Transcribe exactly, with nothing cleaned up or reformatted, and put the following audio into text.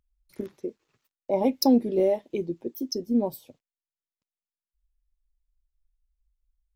sculptée est rectangulaire et de petite dimension.